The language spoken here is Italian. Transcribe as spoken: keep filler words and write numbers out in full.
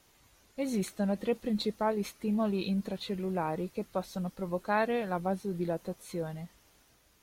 Esistono tre principali stimoli intracellulari che possono provocare la vasodilatazione.